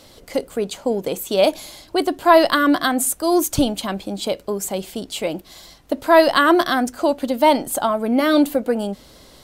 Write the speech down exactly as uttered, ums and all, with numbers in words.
Cookridge Hall this year, with the Pro-Am and Schools Team Championship also featuring. The Pro-Am and corporate events are renowned for bringing